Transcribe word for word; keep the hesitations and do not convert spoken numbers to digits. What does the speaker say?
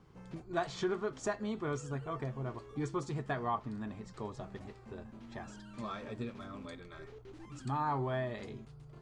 That should have upset me, but I was just like, okay, whatever. You're supposed to hit that rock and then it hits, goes up and hit the chest. Well, I, I did it my own way, didn't I? It's my way.